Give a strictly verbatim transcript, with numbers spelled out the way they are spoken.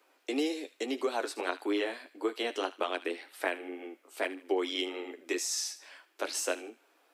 Ini ini gue harus mengakui ya, gue kayaknya telat banget deh fan fanboying this person.